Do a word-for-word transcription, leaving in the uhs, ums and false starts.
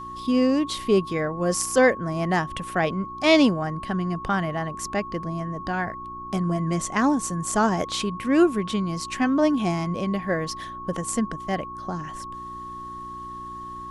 huge figure was certainly enough to frighten anyone coming upon it unexpectedly in the dark. And when Miss Allison saw it, she drew Virginia's trembling hand into hers with a sympathetic clasp.